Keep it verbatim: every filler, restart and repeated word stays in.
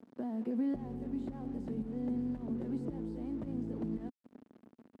back. Every laugh, every shout, that's what you didn't know. Every step saying things that we never